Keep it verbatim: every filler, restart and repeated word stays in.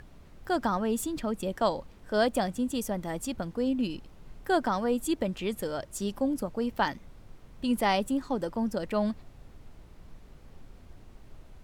各岗位薪酬结构和奖金计算的基本规律、各岗位基本职责及工作规范，并在今后的工作中